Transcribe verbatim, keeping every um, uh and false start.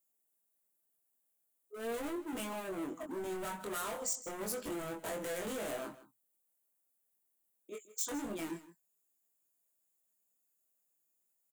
Eu, meu, meu atual esposo, que é o pai dela e ela. E sozinha.